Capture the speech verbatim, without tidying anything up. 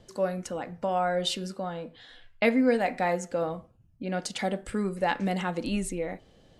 Going to like bars, she was going everywhere that guys go, you know, to try to prove that men have it easier.